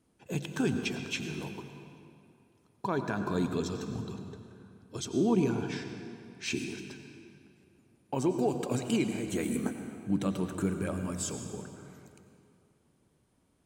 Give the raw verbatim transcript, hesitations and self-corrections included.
Egy könycsepp csillog. Kajtánka igazat mondott. Az óriás sírt. Azok ott, az én hegyeim, mutatott körbe a nagy zombor.